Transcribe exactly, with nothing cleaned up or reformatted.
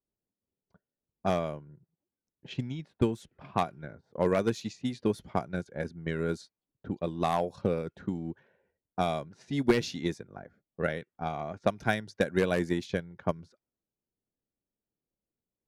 Um, she needs those partners, or rather, she sees those partners as mirrors to allow her to um, see where she is in life, right? Uh, sometimes that realization comes